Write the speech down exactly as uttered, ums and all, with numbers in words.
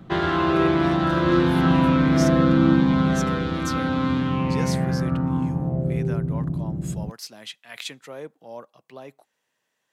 Just visit uveda dot com forward slash action tribe or apply